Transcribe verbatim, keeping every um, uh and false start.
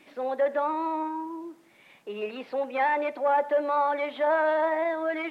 sont dedans. Ils y sont bien étroitement légères, les